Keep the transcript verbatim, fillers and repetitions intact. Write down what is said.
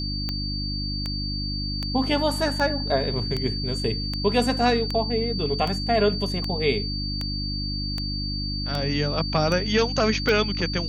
Por que você saiu. É, não sei. Por que você saiu correndo? Não tava esperando que você ia correr. Aí ela para. E eu não tava esperando que ia ter um